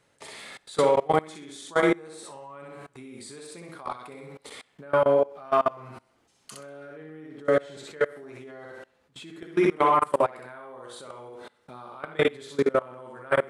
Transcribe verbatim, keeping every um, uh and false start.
So I'm going to spray this on the existing caulking. Now, um, I didn't read the directions carefully here. You could leave it on for like an hour or so. Uh, I may just leave it on overnight